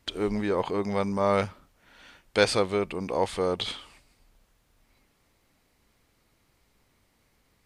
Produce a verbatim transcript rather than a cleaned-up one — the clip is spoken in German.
irgendwie auch irgendwann mal besser wird und aufhört.